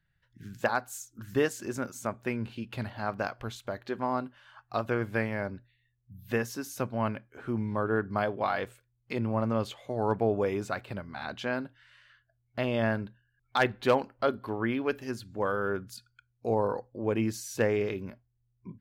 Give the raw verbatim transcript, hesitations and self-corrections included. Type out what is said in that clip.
That's this isn't something he can have that perspective on, other than this is someone who murdered my wife in one of the most horrible ways I can imagine. And I don't agree with his words or what he's saying,